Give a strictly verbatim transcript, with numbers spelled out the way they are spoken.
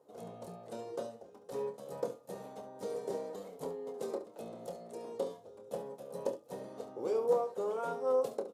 We walk around